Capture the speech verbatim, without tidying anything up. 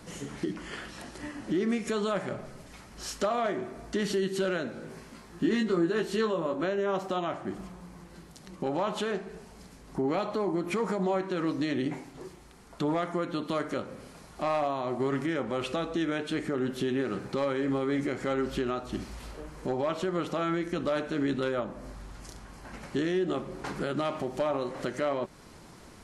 І mi kazaha, stavaj, ti si i ceren. И дойде силава, мене аз станахме. Обаче, когато го чуха моите роднини, това, което той каза, а, Горгия, баща ти вече халюцинира. Той има, вика, халюцинации. Обаче баща ми вика, дайте ми да ям. И на една попара такава